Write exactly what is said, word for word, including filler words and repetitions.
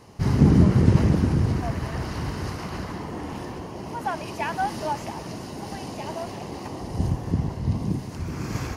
我上你夹到多少下？我给你夹到。